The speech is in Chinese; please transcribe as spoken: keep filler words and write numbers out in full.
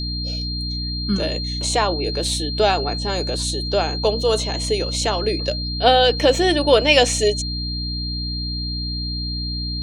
对，下午有个时段，晚上有个时段，工作起来是有效率的。呃，可是如果那个时